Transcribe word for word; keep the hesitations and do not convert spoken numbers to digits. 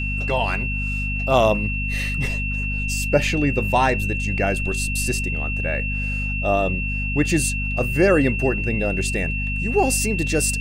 gone. Um, especially the vibes that you guys were subsisting on today. Um, which is a very important thing to understand. You all seem to just